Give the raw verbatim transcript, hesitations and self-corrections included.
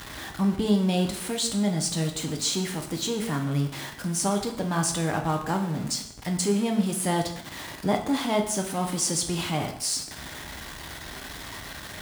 On being made First Minister to the chief of the Zhi family, consulted the master about government, and to him he said, "Let the heads of officers be heads,